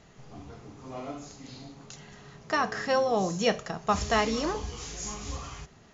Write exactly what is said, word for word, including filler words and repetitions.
как hello детка повторим